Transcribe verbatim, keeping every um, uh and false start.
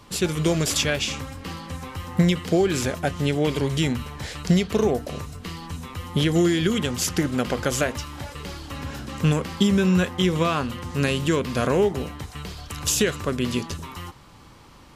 в дом из чащ. Ни пользы от него другим, ни проку. Его и людям стыдно показать. Но именно Иван найдет дорогу, всех победит.